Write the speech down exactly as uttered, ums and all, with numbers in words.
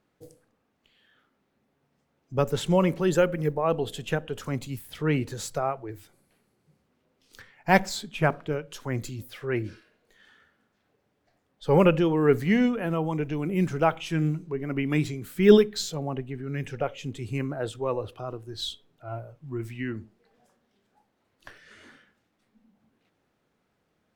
But this morning, please open your Bibles to chapter twenty-three to start with. Acts chapter twenty-three. So I want to do a review and I want to do an introduction. We're going to be meeting Felix. I want to give you an introduction to him as well as part of this uh, review.